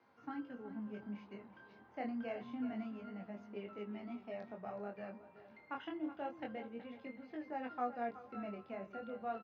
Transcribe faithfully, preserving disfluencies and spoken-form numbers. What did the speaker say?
Sanki ruhum getmişdi. Sənin gəlişin mənə yeni nəfəs verdi, məni həyata bağladı. Axşam Nüqtaz xəbər verir ki, bu sözləri xalq artisti Mələkə Əsədova